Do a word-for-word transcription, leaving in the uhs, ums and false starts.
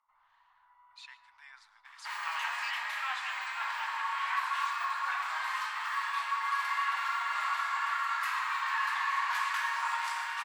şeklinde yazılıyordu.